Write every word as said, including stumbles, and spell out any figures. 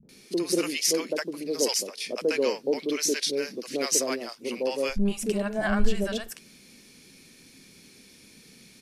to uzdrowisko i tak powinno zostać. Dlatego bon turystyczny, dofinansowania rządowe. Miejski radny Andrzej Zarzecki.